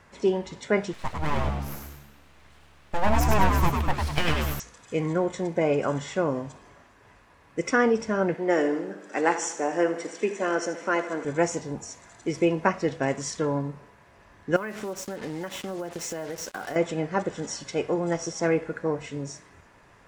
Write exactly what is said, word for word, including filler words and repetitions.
fifteen to twenty in Norton Bay on shore. The tiny town of Nome, Alaska, home to three thousand five hundred residents, is being battered by the storm. Law enforcement and National Weather Service are urging inhabitants to take all necessary precautions.